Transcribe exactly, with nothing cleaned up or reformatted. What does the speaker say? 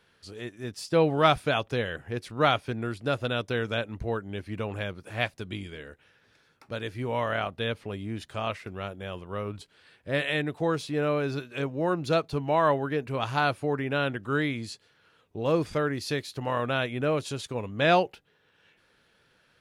It, it's still rough out there. It's rough, and there's nothing out there that important if you don't have have to be there. But if you are out, definitely use caution right now, the roads. And, and of course, you know, as it, it warms up tomorrow, we're getting to a high forty-nine degrees, low thirty-six tomorrow night. You know it's just going to melt.